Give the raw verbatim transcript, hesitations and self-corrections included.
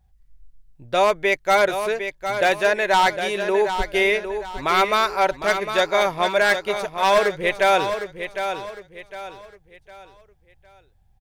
द bakers dozen रागी loaf के मामाअर्थक जगह हमरा किछु आओर भेटल।